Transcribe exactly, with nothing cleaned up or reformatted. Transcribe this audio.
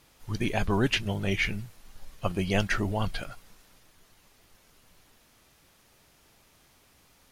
were the Aboriginal nation of the Yantruwanta.